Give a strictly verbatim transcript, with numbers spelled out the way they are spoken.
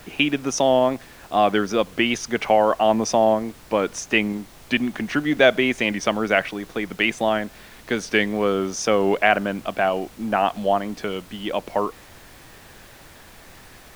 hated the song. Uh, there's a bass guitar on the song, but Sting didn't contribute that bass. Andy Summers actually played the bass line because Sting was so adamant about not wanting to be a part